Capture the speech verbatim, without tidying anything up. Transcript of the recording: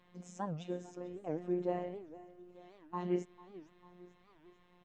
sumptuously every day. I just